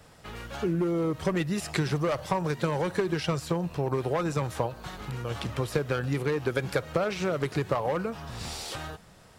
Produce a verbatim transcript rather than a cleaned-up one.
Le premier disque que je veux apprendre est un recueil de chansons pour le droit des enfants. Donc, il possède un livret de vingt-quatre pages avec les paroles.